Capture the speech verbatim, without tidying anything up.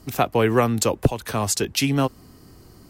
fatboyrun dot podcast at gmail.